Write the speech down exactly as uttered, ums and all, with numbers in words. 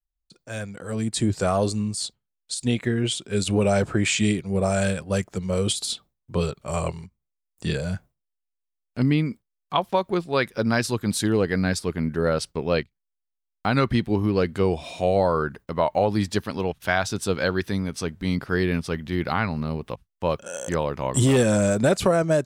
and early two thousands sneakers is what I appreciate and what I like the most. But um, yeah. I mean, I'll fuck with like a nice looking suit or like a nice looking dress, but like I know people who like go hard about all these different little facets of everything that's like being created. And it's like, dude, I don't know what the fuck y'all are talking yeah, about. Yeah, and that's where I'm at